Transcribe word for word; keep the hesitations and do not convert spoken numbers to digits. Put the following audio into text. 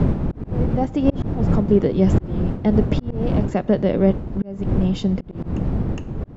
The investigation was completed yesterday, and the P A accepted the re- resignation today.